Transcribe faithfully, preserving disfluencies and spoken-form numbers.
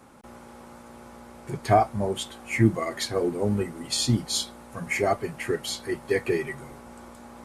The topmost shoebox held only receipts from shopping trips a decade ago.